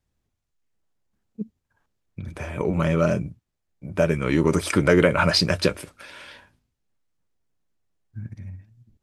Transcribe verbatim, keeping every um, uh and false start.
だお前は誰の言うこと聞くんだぐらいの話になっちゃうんですよ。